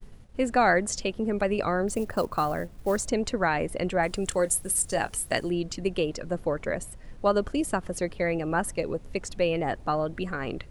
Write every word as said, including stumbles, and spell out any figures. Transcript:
His guards, taking him by the arms and coat collar, forced him to rise and dragged him towards the steps that lead to the gate of the fortress, while the police officer carrying a musket with fixed bayonet followed behind.